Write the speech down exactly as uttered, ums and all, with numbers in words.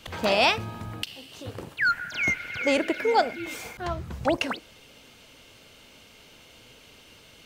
개. 근데 이렇게 큰 건 오케이.